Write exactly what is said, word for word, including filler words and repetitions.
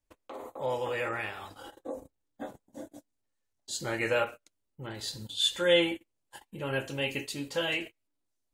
all the way around. Snug it up nice and straight. You don't have to make it too tight.